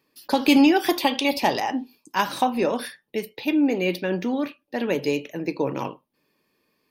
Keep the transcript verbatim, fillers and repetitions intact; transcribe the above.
Coginiwch y tagliatelle a chofiwch bydd pum munud mewn dŵr berwedig yn ddigonol.